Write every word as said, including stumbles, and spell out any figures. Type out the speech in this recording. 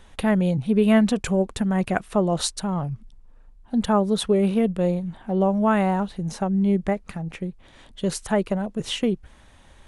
came in, he began to talk to make up for lost time, and told us where he had been, a long way out in some new back country, just taken up with sheep.